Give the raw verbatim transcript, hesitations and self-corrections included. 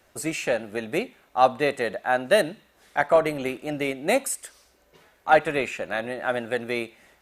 position will be updated, and then accordingly in the next iteration, I mean, I mean when we